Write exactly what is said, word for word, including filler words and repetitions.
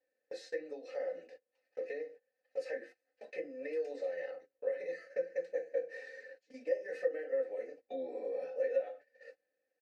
a single hand, okay? That's how fucking nails I am, right? You get your fermenter going, ooh, like that.